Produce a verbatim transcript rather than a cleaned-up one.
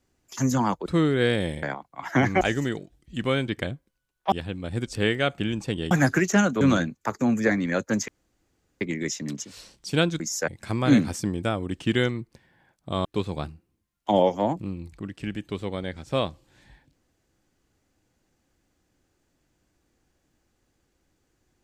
찬성하고 토요일에 있어요. 음, 아 그러면 이번에 드릴까요? 어? 할 말 해도 제가 빌린 책 얘기. 어, 나 그렇지 않아도 음. 박동원 부장님이 어떤 책 읽으시는지. 지난주 있어요. 간만에 음. 갔습니다. 우리 기름 어, 도서관. 어허. 음, 우리 길빛 도서관에 가서